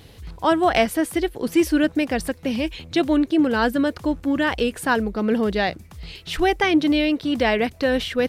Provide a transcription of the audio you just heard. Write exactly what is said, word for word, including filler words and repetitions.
और वो ऐसा सिर्फ उसी सूरत में कर सकते हैं जब उनकी मुलाजमत को पूरा एक साल मुकम्मल हो जाए। श्वेता इंजीनियरिंग की डायरेक्टर श्वेता